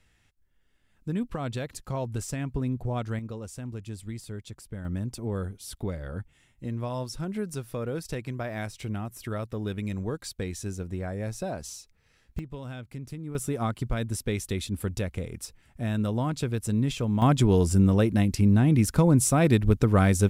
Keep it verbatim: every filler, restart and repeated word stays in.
The new project, called the Sampling Quadrangle Assemblages Research Experiment, or SQUARE, involves hundreds of photos taken by astronauts throughout the living and work spaces of the I S S. People have continuously occupied the space station for decades, and the launch of its initial modules in the late nineteen nineties coincided with the rise of